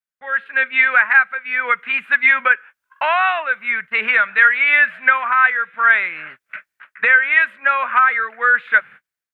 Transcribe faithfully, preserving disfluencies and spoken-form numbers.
portion of you, a half of you, a piece of you, but all of you to him. There is no higher praise. There is no higher worship.